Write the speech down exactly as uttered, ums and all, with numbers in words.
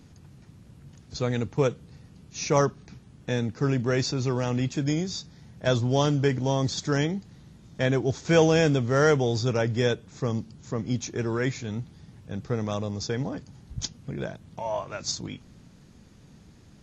So I'm going to put sharp and curly braces around each of these as one big long string, and it will fill in the variables that I get from, from each iteration and print them out on the same line. Look at that. Oh, that's sweet.